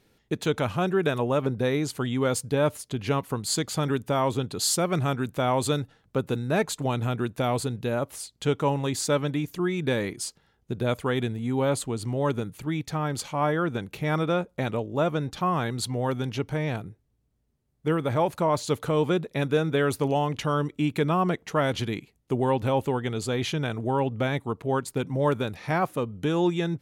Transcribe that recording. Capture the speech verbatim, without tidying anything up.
It took one hundred eleven days for U S deaths to jump from six hundred thousand to seven hundred thousand, but the next one hundred thousand deaths took only seventy-three days. The death rate in the U S was more than three times higher than Canada and eleven times more than Japan. There are the health costs of COVID, and then there's the long-term economic tragedy. The World Health Organization and World Bank reports that more than half a billion